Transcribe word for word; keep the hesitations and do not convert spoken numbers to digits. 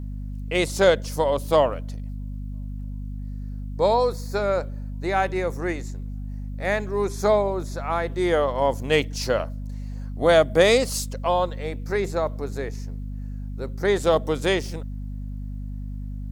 a search for authority. Both uh, the idea of reason and Rousseau's idea of nature were based on a presupposition. The presupposition